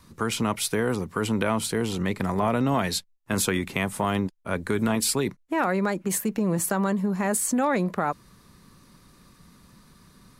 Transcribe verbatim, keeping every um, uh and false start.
The person upstairs, the person downstairs is making a lot of noise, and so you can't find a good night's sleep. Yeah, or you might be sleeping with someone who has snoring problems.